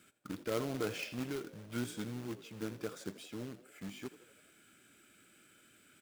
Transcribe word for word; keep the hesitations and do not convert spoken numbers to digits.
Le talon d'Achille de ce nouveau type d'interception fut surtout